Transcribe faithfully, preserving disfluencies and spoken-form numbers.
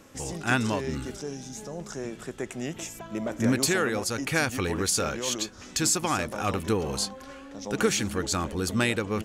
and modern. The materials are carefully researched to survive out of doors. The cushion, for example, is made of a